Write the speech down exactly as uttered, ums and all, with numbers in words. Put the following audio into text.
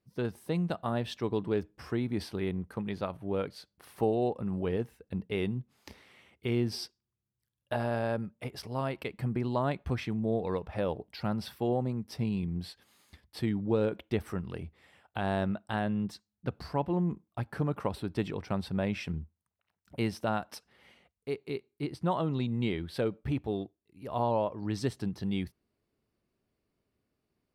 the thing that I've struggled with previously in companies I've worked for and with and in is um, it's like it can be like pushing water uphill, transforming teams to work differently. Um, and the problem I come across with digital transformation is that it, it it's not only new, so people are resistant to new